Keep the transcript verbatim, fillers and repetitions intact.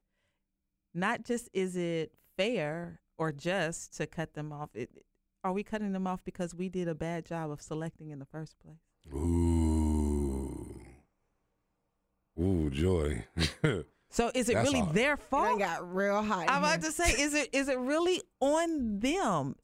not just is it fair or just to cut them off, it, are we cutting them off because we did a bad job of selecting in the first place? Ooh. Ooh, Joy. So is it That's really hard. Their fault? I got real hot. I'm about to say, is it is it really on them?